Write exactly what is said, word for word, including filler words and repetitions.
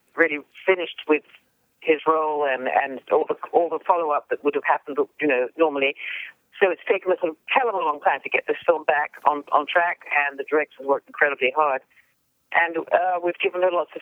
really finished with his role and, and all the all the follow-up that would have happened, you know, normally. So it's taken us a hell of a long time to get this film back on, on track, and the directors worked incredibly hard. And uh, we've given her lots of